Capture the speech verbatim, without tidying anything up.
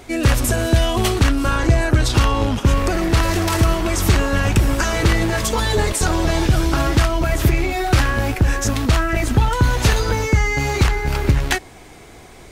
You left us alone in my average home, but why do I always feel like I'm in the twilight zone? And I always feel like somebody's watching me.